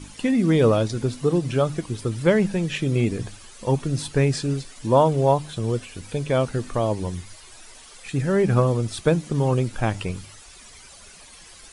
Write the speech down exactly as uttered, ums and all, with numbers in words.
Kitty realized that this little junket was the very thing she needed: open spaces, long walks on which to think out her problem. She hurried home and spent the morning packing.